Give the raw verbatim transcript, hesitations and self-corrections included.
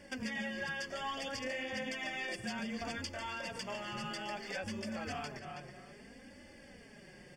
En la noche hay un fantasma que asusta la gente.